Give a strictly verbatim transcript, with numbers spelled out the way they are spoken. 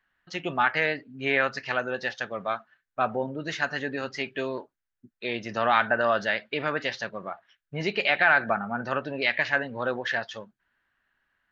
হচ্ছে একটু মাঠে গিয়ে হচ্ছে খেলাধুলার চেষ্টা করবা বা বন্ধুদের সাথে যদি হচ্ছে একটু এই যে ধরো আড্ডা দেওয়া যায় এভাবে চেষ্টা করবা। নিজেকে একা রাখবা না, মানে ধরো তুমি একা সারাদিন ঘরে বসে আছো,